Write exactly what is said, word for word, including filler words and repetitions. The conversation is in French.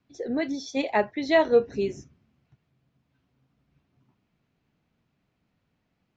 modifié à plusieurs reprises.